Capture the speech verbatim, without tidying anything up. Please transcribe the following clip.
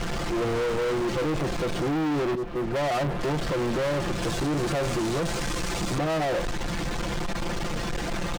وطريقة التصوير والطباعة توصل ده في التصوير بتاعك بالظبط مع